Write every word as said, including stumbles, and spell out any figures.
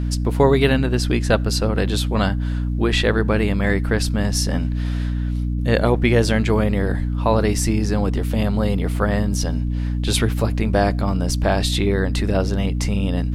Before we get into this week's episode, I just want to wish everybody a Merry Christmas, and I hope you guys are enjoying your holiday season with your family and your friends, and just reflecting back on this past year in two thousand eighteen and